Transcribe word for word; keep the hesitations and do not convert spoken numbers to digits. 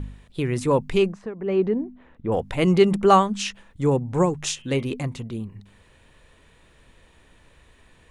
Here is your pig, Sir Blaydon, your pendant, Blanche, your brooch, Lady Enterdean.